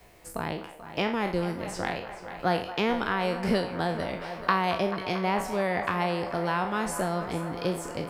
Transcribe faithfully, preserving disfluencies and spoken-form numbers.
like, am I doing this right? Like, am I a good mother? I and, and that's where I allow myself, and it's